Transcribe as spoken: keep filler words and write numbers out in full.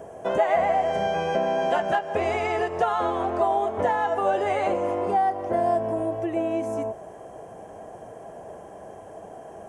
Peut-être rattraper le temps qu'on t'a volé. Y a de la complicité.